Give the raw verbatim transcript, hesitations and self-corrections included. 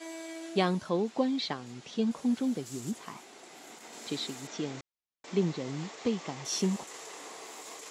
仰头观赏天空中的云彩，这是一件令人倍感辛苦